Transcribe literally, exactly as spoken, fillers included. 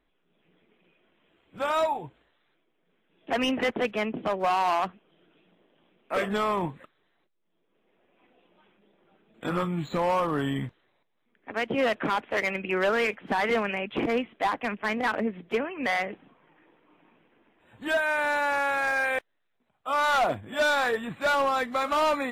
No! That means it's against the law. I know. And I'm sorry. I bet you the cops are going to be really excited when they trace back and find out who's doing this. Yay! Ah, yay! You sound like my mommy!